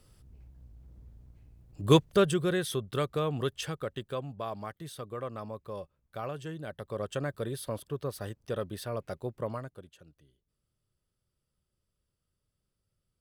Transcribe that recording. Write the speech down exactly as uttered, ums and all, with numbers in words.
ଗୁପ୍ତଯୁଗରେ ଶୂଦ୍ରକ ମୃଚ୍ଛକଟିକମ୍ ବା ମାଟିଶଗଡ଼ ନାମକ କାଳଜୟୀ ନାଟକ ରଚନା କରି ସଂସ୍କୃତ ସାହିତ୍ୟର ବିଶାଳତାକୁ ପ୍ରମାଣ କରିଛନ୍ତି ।